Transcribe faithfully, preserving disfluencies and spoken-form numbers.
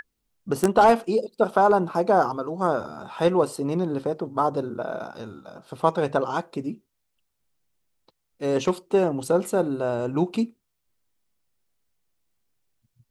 بس انت عارف ايه اكتر فعلا حاجة عملوها حلوة السنين اللي فاتوا بعد ال ال في فترة العك دي؟ آه، شفت مسلسل آه، لوكي.